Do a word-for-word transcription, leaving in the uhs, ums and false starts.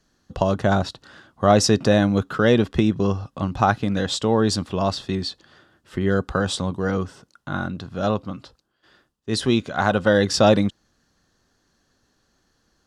podcast where I sit down with creative people unpacking their stories and philosophies for your personal growth and development. This week I had a very exciting